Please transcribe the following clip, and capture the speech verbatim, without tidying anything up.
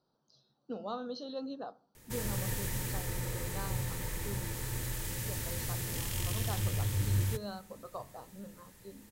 หนูว่ามันไม่ใช่เรื่องที่แบบเรียนทำมาคือใจได้ค่ะคืออย่างบริษัทเนี่ยเราต้องการผลลัพธ์ที่ดีเพื่อผลประกอบการที่มันมากขึ้น